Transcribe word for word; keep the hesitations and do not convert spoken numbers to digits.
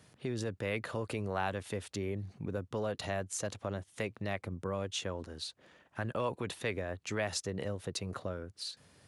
He was a big, hulking lad of fifteen, with a bullet head set upon a thick neck and broad shoulders, an awkward figure dressed in ill-fitting clothes.